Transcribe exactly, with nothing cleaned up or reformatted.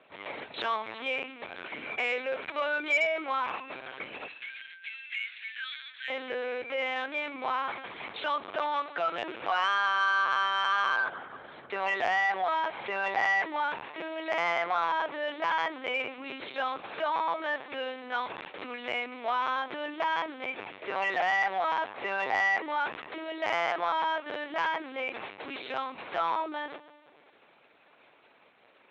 Janvier est le premier mois, et le dernier mois, chantons encore une fois. Tous les mois, tous les mois, tous les mois de l'année, oui, chantons maintenant. Tous les mois de l'année, tous les mois, tous les mois, tous les mois de l'année, oui, chantons maintenant.